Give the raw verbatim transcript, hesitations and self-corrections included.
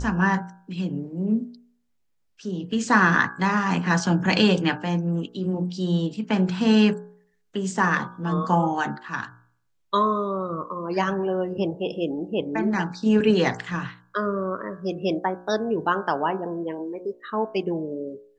สามารถเห็นผีปีศาจได้ค่ะส่วนพระเอกเนี่ยเป็นอิมูกีที่เป็นเทพปีศาจมังกอ๋อรค่ะอ๋ออ๋อยังเลยเห็นเห็นเห็นเห็นเป็นหนังพีเรียดค่ะเออเห็นเห็นไตเติ้ลอยู่บ้างแต่ว่ายังยังไม่ได้เข้าไปดู